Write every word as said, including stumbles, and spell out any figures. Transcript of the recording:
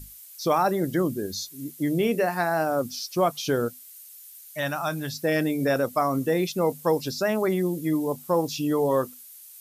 So how do you do this? You need to have structure and understanding that a foundational approach, the same way you, you approach your